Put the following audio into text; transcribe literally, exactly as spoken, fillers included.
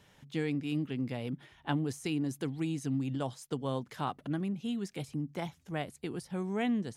during the England game and was seen as the reason we lost the World Cup. And I mean, he was getting death threats. It was horrendous.